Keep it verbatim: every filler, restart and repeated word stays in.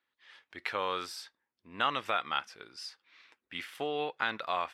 because none of that matters. Before and after